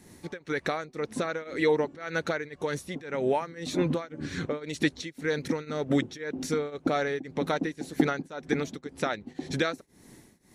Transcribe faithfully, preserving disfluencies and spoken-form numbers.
putem pleca într-o țară europeană care ne consideră oameni și nu doar uh, niște cifre într-un buget uh, care, din păcate, este subfinanțat de nu știu câți ani. Și de asta